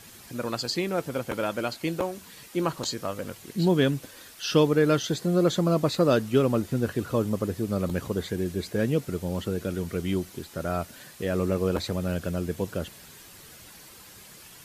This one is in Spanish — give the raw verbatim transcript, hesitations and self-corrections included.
Generar un asesino, etcétera, etcétera, de las Kingdom y más cositas de Netflix. Muy bien. Sobre los estrenos de la semana pasada, yo La Maldición de Hill House me ha parecido una de las mejores series de este año, pero como vamos a dedicarle un review que estará eh, a lo largo de la semana en el canal de podcast,